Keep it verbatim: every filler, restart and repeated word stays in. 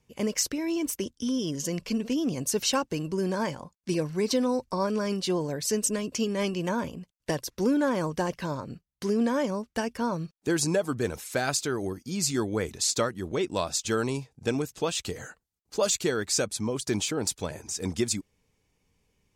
and experience the ease and convenience of shopping Blue Nile, the original online jeweler since nineteen ninety-nine. That's Blue Nile dot com. Blue Nile dot com. There's never been a faster or easier way to start your weight loss journey than with PlushCare. PlushCare accepts most insurance plans and gives you